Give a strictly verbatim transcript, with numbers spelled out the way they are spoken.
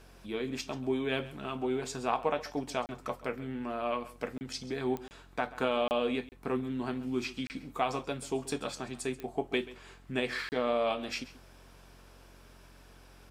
Jo, i když tam bojuje, bojuje se záporačkou třeba hnedka v prvním, v prvním příběhu, tak je pro ní mnohem důležitější ukázat ten soucit a snažit se ji pochopit, než, než